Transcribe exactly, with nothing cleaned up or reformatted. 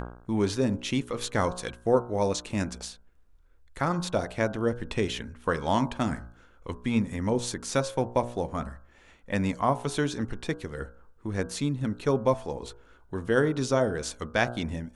who was then Chief of Scouts at Fort Wallace, Kansas. Comstock had the reputation for a long time of being a most successful buffalo hunter, and the officers in particular who had seen him kill buffaloes were very desirous of backing him